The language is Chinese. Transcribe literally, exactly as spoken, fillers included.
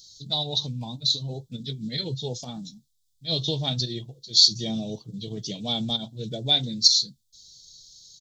当我很忙的时候，我可能就没有做饭了，没有做饭这一会儿这时间了，我可能就会点外卖或者在外面吃。